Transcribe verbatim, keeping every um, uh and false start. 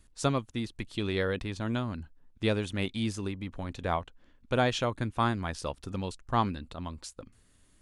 Some of these peculiarities are known, the others may easily be pointed out, but I shall confine myself to the most prominent amongst them.